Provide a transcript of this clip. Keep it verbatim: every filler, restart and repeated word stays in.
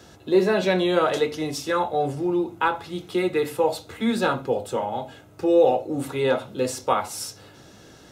Les ingénieurs et les cliniciens ont voulu appliquer des forces plus importantes pour ouvrir l'espace.